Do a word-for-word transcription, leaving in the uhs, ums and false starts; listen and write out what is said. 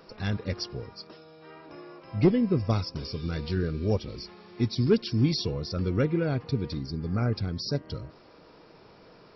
and exports. Given the vastness of Nigerian waters, its rich resource and the regular activities in the maritime sector,